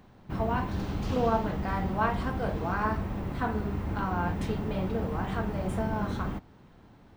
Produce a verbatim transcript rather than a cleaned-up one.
เพราะว่ากลัวเหมือนกันว่าถ้าเกิดว่าทำทรีทเมนต์หรือว่าทำเลเซอร์ค่ะ